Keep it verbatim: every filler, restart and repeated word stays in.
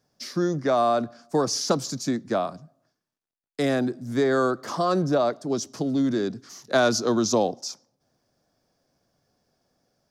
true God for a substitute God. And their conduct was polluted as a result.